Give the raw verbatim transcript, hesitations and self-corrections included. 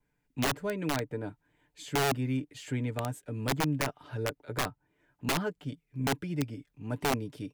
ꯃꯊ꯭ꯋꯥꯏ ꯅꯨꯡꯉꯥꯏꯇꯅ ꯁ꯭ꯔꯤꯒꯦꯔꯤ ꯁ꯭ꯔꯤꯅꯤꯕꯥꯁ ꯃꯌꯨꯝꯗ ꯍꯜꯂꯛꯑꯒ ꯃꯍꯥꯛꯀꯤ ꯅꯨꯄꯤꯗꯒꯤ ꯃꯇꯦꯡ ꯅꯤꯈꯤ꯫